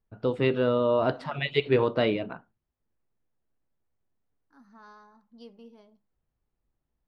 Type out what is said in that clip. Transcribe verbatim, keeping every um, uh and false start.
तो फिर अ, अच्छा मैजिक भी होता ही है ना। हाँ ये भी है।